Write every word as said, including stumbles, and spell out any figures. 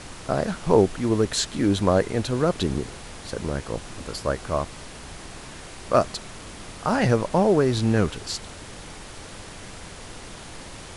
"I hope you will excuse my interrupting you," said Michael, with a slight cough. "But I have always noticed